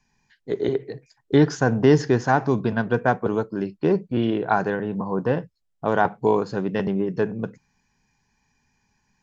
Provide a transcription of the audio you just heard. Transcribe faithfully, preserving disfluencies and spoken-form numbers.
ए, ए, एक संदेश के साथ वो विनम्रता पूर्वक लिख के कि आदरणीय महोदय और आपको सविनय निवेदन,